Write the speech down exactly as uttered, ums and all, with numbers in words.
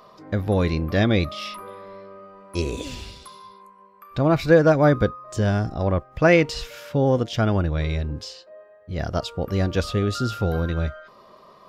avoiding damage. Eh. Don't want to have to do it that way, but uh, I want to play it for the channel anyway, and yeah, that's what the Unjust Series is for anyway.